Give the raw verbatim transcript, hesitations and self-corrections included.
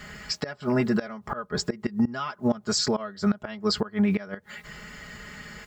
definitely did that on purpose. They did not want the Slargs and the Panglis working together.